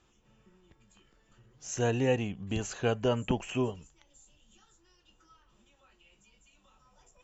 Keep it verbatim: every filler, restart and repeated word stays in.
солярий без ходай туксон